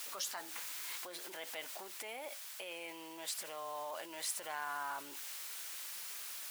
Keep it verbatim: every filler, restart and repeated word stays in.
constante. Pues repercute en, nuestro, en nuestra